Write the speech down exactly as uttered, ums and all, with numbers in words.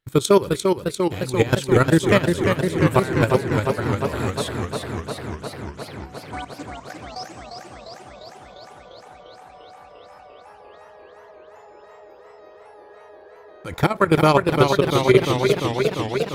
facility, facility, facility, we ask your understanding of environmental requirements. The Copper Development Association